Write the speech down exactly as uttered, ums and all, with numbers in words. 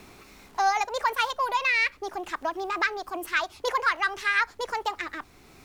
เออแล้วก็มีคนใช้ให้กูด้วยนะมีคนขับรถมีแม่บ้านมีคนใช้มีคนถอดรองเท้ามีคนเตรียมอาบ